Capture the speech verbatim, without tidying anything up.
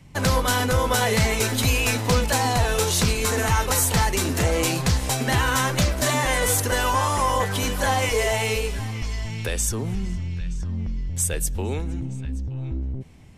Nu mai, nu mai e chipul tău și dragostea din tei, mi-amintesc de ochii tăi. Te sun, să-ți spun